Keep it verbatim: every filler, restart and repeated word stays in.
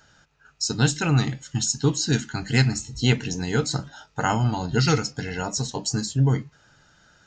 С одной стороны, в Конституции в конкретной статье признается право молодежи распоряжаться собственной судьбой.